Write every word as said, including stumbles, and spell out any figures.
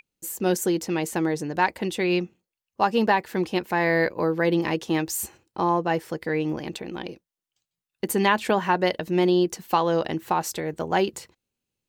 mostly to my summers in the backcountry, walking back from campfire, or writing iCamps, all by flickering lantern light. It's a natural habit of many to follow and foster the light,